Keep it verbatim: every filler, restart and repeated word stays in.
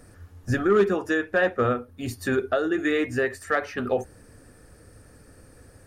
The merit of the paper is to alleviate the extraction of